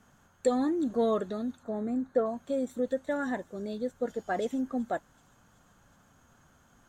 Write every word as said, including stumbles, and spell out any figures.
Tom Gordon comentó que disfruta trabajar con ellos porque parecen compartir